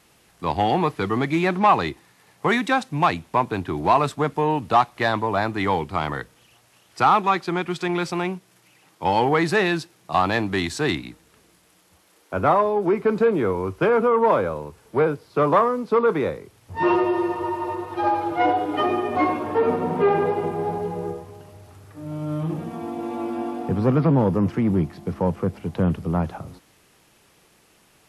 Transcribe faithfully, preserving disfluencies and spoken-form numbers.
the home of Fibber McGee and Molly, where you just might bump into Wallace Whipple, Doc Gamble, and the old-timer. Sound like some interesting listening? Always is on N B C. And now we continue Theatre Royal with Sir Laurence Olivier. It was a little more than three weeks before Frith returned to the lighthouse.